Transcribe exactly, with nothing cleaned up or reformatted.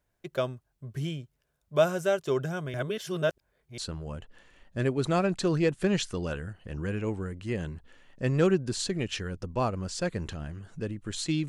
कम भी ॿ हज़ार चोॾहं में Hamid शूनत somewhat, and it was not until he had finished the letter and read it over again and noted the signature at the bottom a second time that he perceived